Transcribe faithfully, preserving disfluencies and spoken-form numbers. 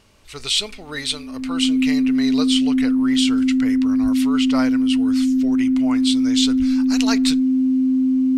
For the simple reason, a person came to me, let's look at research paper, and our first item is worth forty points, and they said, I'd like to